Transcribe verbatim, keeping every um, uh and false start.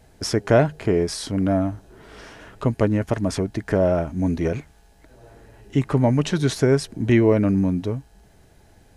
S K, que es una compañía farmacéutica mundial. Y como muchos de ustedes, vivo en un mundo